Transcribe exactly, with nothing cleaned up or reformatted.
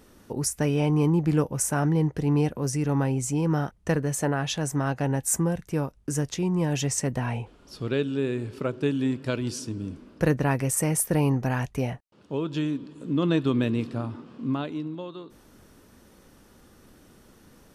Vstajenje ni bilo osamljen primer oziroma izjema, ter da se naša zmaga nad smrtjo začenja že sedaj. Sorelle, fratelli carissimi. Predrage sestre in bratje. Oggi non è domenica, ma in modo